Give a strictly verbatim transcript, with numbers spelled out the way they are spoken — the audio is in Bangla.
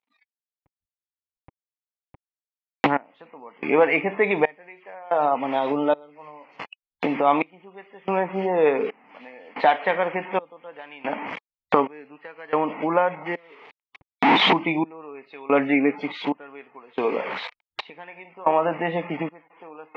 হ্যাঁ সে তো বটে। এবার এক্ষেত্রে কি ব্যাটারিটা মানে আগুন লাগার কোনো, কিন্তু আমি কিছু ক্ষেত্রে শুনেছি যে মানে চার চাকার ক্ষেত্রে অতটা জানি না, তবে দু চাকা যেমন ওলার যে স্কুটি গুলো রয়েছে, ওলার যে ইলেকট্রিক স্কুটার বের করেছে ওলা, সেখানে কিন্তু আমাদের দেশে কিছু ক্ষেত্রে ওলা